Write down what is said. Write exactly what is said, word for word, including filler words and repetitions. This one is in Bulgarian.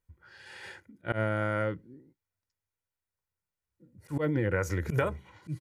А... Това ми е разликата. Да.